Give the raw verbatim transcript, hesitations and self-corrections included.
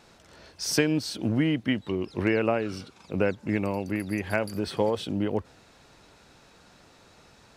since we people realized that, you know, we, we have this horse and we